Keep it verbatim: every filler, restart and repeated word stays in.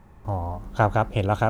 อ๋อครับๆเห็นแล้วครับ